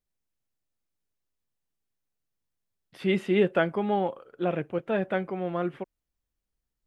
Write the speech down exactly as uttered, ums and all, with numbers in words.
Sí, sí, están como, las respuestas están como mal.